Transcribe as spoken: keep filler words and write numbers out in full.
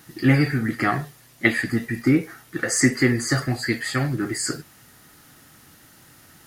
Les Républicains, elle fut députée de la septième circonscription de l'Essonne.